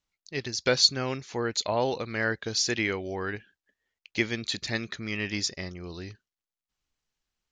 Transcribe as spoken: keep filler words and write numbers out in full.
It is best known for its All-America City Award, given to ten communities annually.